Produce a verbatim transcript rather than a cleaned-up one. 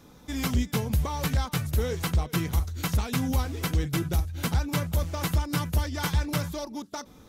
We come bow ya, space tapi hak. Sayuan we do that, and we put us on a fire, and we sorgutak.